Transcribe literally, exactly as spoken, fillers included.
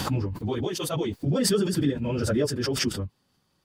к мужу. Бой, бой, что с тобой? У Боя слезы выступили, но он уже согрелся и пришел в чувство.